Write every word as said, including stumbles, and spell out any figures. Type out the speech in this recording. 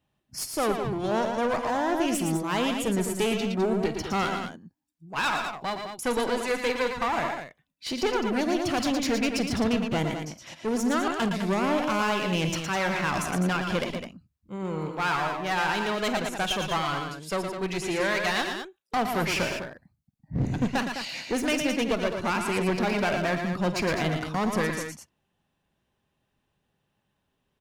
So cool. There were all these lights and the stage moved a ton. Wow. Well, so what was your favorite part? She did a really touching tribute to Tony Bennett. There was not a dry eye in the entire house. I'm not kidding. Mm, wow. Yeah, I know they have a special bond. So would you see her again? Oh, for sure. This makes me think of the classic if we're talking about American culture and concerts.